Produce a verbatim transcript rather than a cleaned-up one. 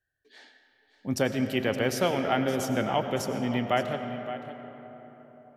Und seitdem geht er besser und andere sind dann auch besser und in dem Beitrag